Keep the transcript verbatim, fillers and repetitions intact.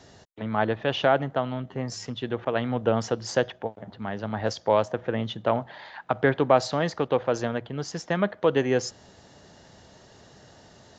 em malha fechada, então não tem sentido eu falar em mudança do set point, mas é uma resposta frente, então, a perturbações que eu estou fazendo aqui no sistema que poderia ser